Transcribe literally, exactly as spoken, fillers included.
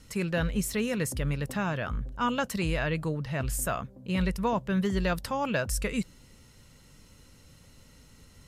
till den israeliska militären. Alla tre är i god hälsa. Enligt vapenvileavtalet ska ytterligare